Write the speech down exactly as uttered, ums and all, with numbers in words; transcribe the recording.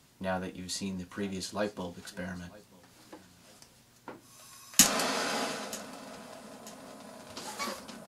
now that you've seen the previous light bulb experiment.